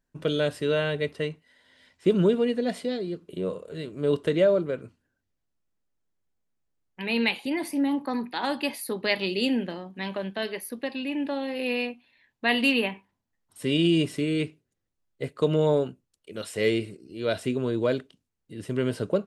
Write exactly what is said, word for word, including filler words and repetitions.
por la ciudad, ¿cachai? Sí, es muy bonita la ciudad y yo, yo, eh, me gustaría volver. Me imagino, si me han contado que es súper lindo, me han contado que es súper lindo eh, Valdivia. Sí, sí, es como, no sé, iba así como igual, yo siempre me cuánto